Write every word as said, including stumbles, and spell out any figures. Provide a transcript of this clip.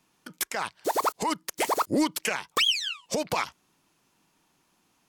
Утка, утка, утка, хупа.